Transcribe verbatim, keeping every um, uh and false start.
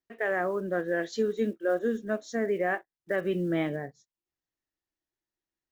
Cada un dels arxius inclosos no excedirà de vint megues.